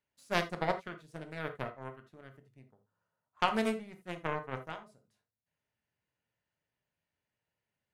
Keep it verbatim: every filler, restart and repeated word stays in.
percent of all churches in America are over two hundred fifty people. How many do you think are over one thousand?